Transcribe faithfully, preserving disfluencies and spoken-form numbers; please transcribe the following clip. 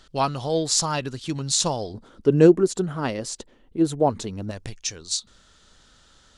One whole side of the human soul, the noblest and highest, is wanting in their pictures.